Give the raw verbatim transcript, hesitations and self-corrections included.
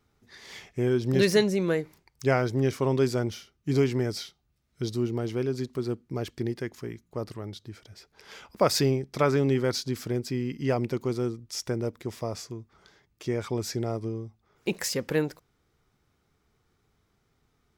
As minhas... Dois anos e meio. Já, as minhas foram dois anos e dois meses. As duas mais velhas e depois a mais pequenita, que foi quatro anos de diferença. Opa, sim, trazem universos diferentes e, e há muita coisa de stand-up que eu faço que é relacionado... E que se aprende.